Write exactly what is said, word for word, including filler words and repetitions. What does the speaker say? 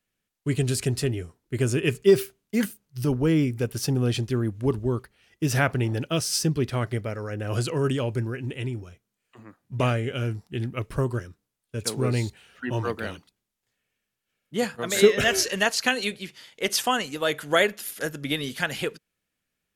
we can just continue. Because if if if the way that the simulation theory would work is happening, then us simply talking about it right now has already all been written anyway mm-hmm. by a, a program that's running. Oh my God. Yeah, I mean, so, and that's and that's kind of you, you. It's funny, like right at the, at the beginning, you kind of hit